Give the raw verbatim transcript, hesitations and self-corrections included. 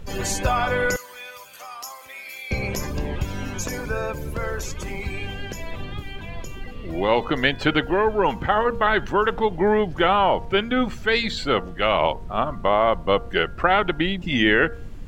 The starter will call me to the first team. Welcome into the Grow Room, powered by Vertical Groove Golf, the new face of golf. I'm Bob Bupka, proud to be here